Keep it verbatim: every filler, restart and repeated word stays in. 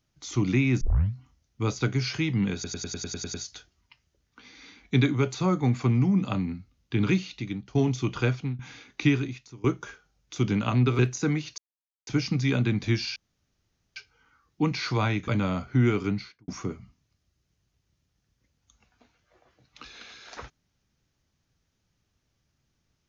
zu lesen, was da geschrieben ist. In der Überzeugung, von nun an den richtigen Ton zu treffen, kehre ich zurück zu den anderen, setze mich zwischen sie an den Tisch und schweige einer höheren Stufe.